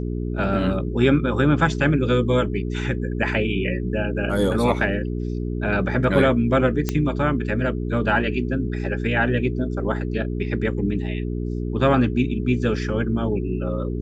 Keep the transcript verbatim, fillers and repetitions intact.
آه وهي وهي ما ينفعش تعمل غير بره البيت. ده, ده حقيقي يعني، ده ده ده ايوه الواقع صح. يعني. آه بحب اكلها ايوه من بره البيت، في مطاعم بتعملها بجوده عاليه جدا، بحرفيه عاليه جدا، فالواحد يا- بيحب ياكل منها يعني. وطبعا البي- البيتزا والشاورما